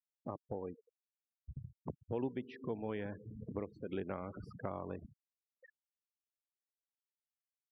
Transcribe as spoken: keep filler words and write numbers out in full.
a pojď. Holubičko moje v rozsedlinách skály.